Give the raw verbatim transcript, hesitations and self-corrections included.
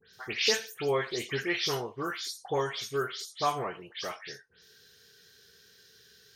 the shift towards a traditional verse-chorus-verse songwriting structure.